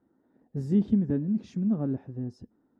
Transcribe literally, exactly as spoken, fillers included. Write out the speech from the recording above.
Zik, imdanen kecmen ɣer leḥbas.